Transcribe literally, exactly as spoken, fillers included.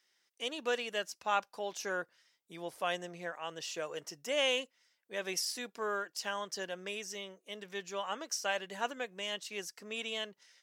Anybody that's pop culture, you will find them here on the show. And today, we have a super talented, amazing individual. I'm excited. Heather McMahon, she is a comedian.